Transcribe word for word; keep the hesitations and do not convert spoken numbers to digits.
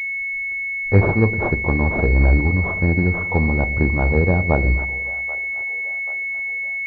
Es lo que se conoce en algunos medios como la primavera valenciana.